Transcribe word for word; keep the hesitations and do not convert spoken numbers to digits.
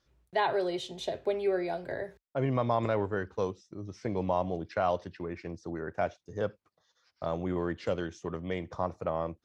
that relationship when you were younger? I mean, my mom and I were very close. It was a single mom, only child situation. So we were attached at the hip. Um, we were each other's sort of main confidant.